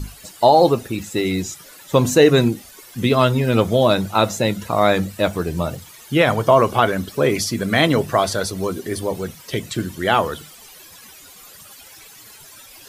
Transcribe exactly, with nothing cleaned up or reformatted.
all the P Cs. So I'm saving beyond unit of one, I've saved time, effort, and money. Yeah, with Autopilot in place, see, the manual process of what is what would take two to three hours.